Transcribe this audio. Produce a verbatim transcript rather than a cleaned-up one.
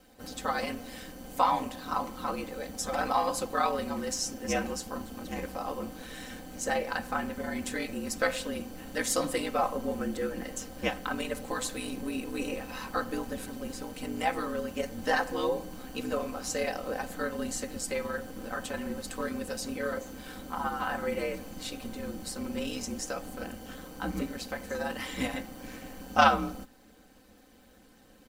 to try and found how, how you do it. So I'm also growling on this, this yeah. Endless Forms Most Beautiful album. I, I find it very intriguing, especially there's something about a woman doing it. Yeah. I mean, of course, we, we, we are built differently, so we can never really get that low, even though I must say I've heard Elisa, because they were, Arch Enemy was touring with us in Europe uh, every day. She can do some amazing stuff, and I have big respect for that. Yeah. Um,